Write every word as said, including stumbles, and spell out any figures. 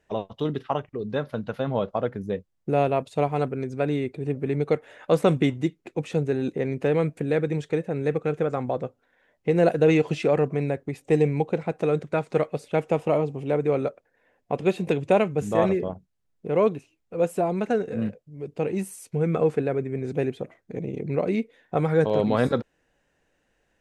على طول بيتحرك لقدام، فانت فاهم هو هيتحرك ازاي. لا لا بصراحه انا بالنسبه لي كريتيف بلاي ميكر اصلا بيديك اوبشنز يعني انت دايما في اللعبه دي مشكلتها ان اللعبه كلها بتبعد عن بعضها. هنا لا، ده بيخش يقرب منك بيستلم، ممكن حتى لو انت بتعرف ترقص، مش عارف تعرف ترقص في اللعبه دي ولا لا. ما اعتقدش انت بتعرف بس بعرف يعني. اه. يا راجل. بس عامه آه، امم. الترقيص مهم قوي في اللعبه دي بالنسبه لي بصراحه، يعني من رايي اهم حاجه هو مهمة الترقيص.